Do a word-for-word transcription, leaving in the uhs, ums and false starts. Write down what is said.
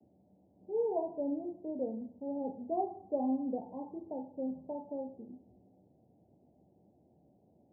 He was a new student who had just joined the architecture faculty.